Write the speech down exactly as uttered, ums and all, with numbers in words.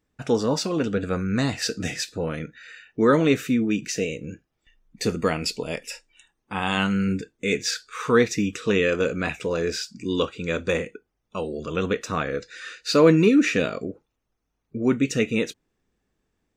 Battle's also a little bit of a mess at this point. We're only a few weeks in to the brand split, and it's pretty clear that Metal is looking a bit old, a little bit tired. So a new show would be taking its...